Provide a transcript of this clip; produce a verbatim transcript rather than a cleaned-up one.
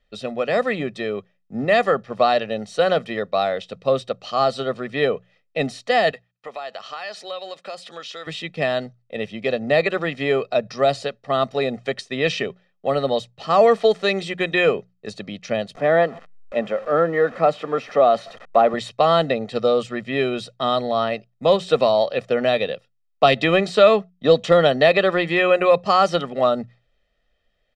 And whatever you do, never provide an incentive to your buyers to post a positive review. Instead, provide the highest level of customer service you can, and if you get a negative review, address it promptly and fix the issue. One of the most powerful things you can do is to be transparent and to earn your customers' trust by responding to those reviews online, most of all if they're negative. By doing so, you'll turn a negative review into a positive one,